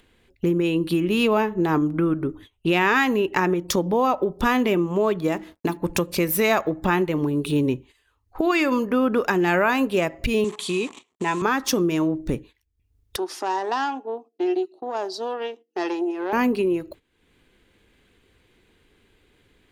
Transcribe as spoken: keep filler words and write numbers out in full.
limeingiliwa na mdudu, yaani ametoboa upande mmoja na kutokezea upande mwingine. Huyu mdudu ana rangi ya pinki na macho meupe. Tufaa langu lilikuwa zuri na lenye rangi nyekundu.